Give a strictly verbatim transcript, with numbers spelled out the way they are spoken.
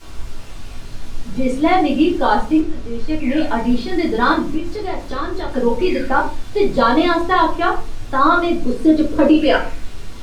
जिसलै मिगी कास्टिंग निर्देशक ने आडीशन दे दरान बिच्च गै चानचक्क रोकी दित्ता ते जाने आस्तै आखेआ तां में गुस्से च फटी पेआ।